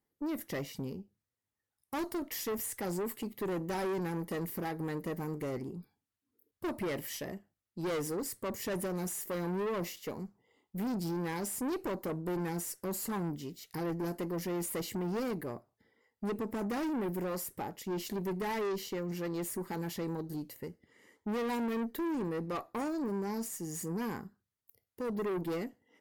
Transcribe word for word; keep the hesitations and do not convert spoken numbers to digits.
nie wcześniej. Oto trzy wskazówki, które daje nam ten fragment Ewangelii. Po pierwsze, Jezus poprzedza nas swoją miłością. Widzi nas nie po to, by nas osądzić, ale dlatego, że jesteśmy Jego. Nie popadajmy w rozpacz, jeśli wydaje się, że nie słucha naszej modlitwy. Nie lamentujmy, bo On nas zna. Po drugie,